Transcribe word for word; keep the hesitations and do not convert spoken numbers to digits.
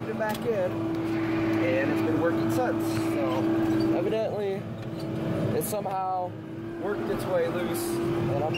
it back in, and it's been working since. So evidently it somehow worked its way loose, and I'm